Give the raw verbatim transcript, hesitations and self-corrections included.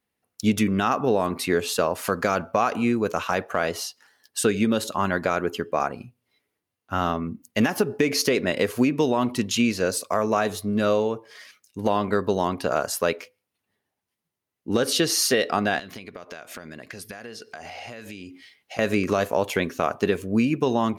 You do not belong to yourself, for God bought you with a high price, so you must honor God with your body. Um, and that's a big statement. If we belong to Jesus, our lives no longer belong to us. Like, let's just sit on that and think about that for a minute, because that is a heavy, heavy life-altering thought, that if we belong